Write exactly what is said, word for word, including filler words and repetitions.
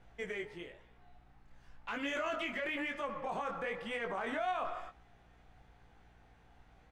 देखिए, अमीरों की गरीबी तो बहुत देखी है भाइयों।